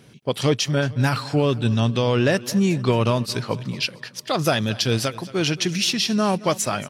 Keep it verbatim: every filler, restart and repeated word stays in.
Podchodźmy na chłodno do letnich, gorących obniżek. Sprawdzajmy, czy zakupy rzeczywiście się nam opłacają.